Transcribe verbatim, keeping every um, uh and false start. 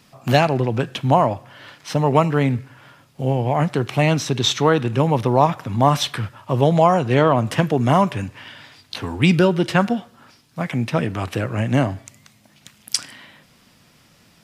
that a little bit tomorrow. Some are wondering, oh, aren't there plans to destroy the Dome of the Rock, the Mosque of Omar there on Temple Mount, and to rebuild the temple? I'm not going to tell you about that right now.